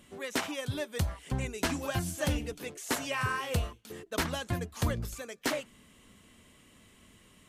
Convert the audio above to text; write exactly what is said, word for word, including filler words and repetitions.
Risk here living in the U S A, the big C I A, the Bloods and the Crips and the K.